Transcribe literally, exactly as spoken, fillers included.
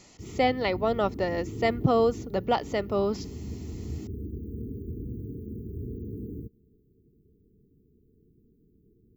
send like one of the samples, the blood samples